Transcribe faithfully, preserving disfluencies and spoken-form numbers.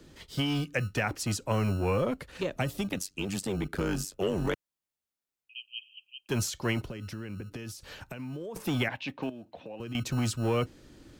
he adapts his own work. Yep. I think it's interesting because already than screenplay driven, but there's a more theatrical quality to his work.